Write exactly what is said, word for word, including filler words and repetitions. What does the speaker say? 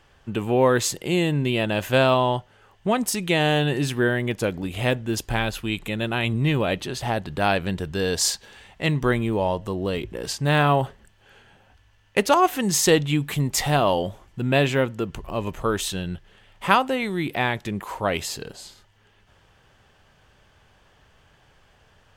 Divorce in the N F L once again is rearing its ugly head this past weekend, and I knew I just had to dive into this and bring you all the latest. Now, it's often said you can tell the measure of the of a person how they react in crisis.